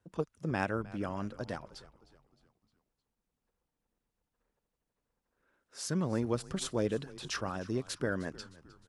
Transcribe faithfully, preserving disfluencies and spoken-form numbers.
put the matter beyond a doubt. Semele was persuaded to try the experiment.